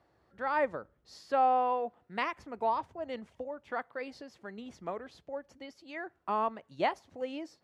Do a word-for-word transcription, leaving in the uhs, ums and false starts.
driver. So Max McLaughlin in four truck races for Nice Motorsports this year. Um, yes, please.